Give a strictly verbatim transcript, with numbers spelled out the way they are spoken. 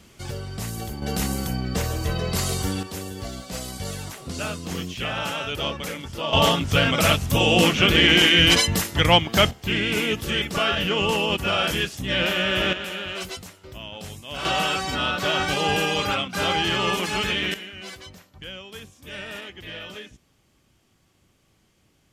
Зазвучали добрым солнцем разбужены, громко птицы поют о весне. А у нас над Амуром завьюжили белый снег, белый снег.